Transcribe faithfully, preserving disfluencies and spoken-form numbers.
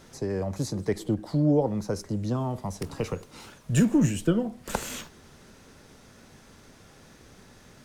C'est, en plus, c'est des textes courts, donc ça se lit bien, enfin, c'est très chouette. Du coup, justement...